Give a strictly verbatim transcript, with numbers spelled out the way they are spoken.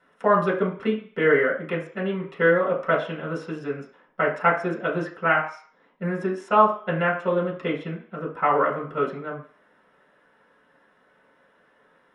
forms a complete barrier against any material oppression of the citizens by taxes of this class, and is itself a natural limitation of the power of imposing them.